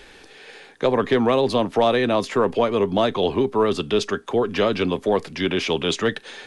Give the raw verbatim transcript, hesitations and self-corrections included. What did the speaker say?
Governor Kim Reynolds on Friday announced her appointment of Michael Hooper as a district court judge in the fourth Judicial District.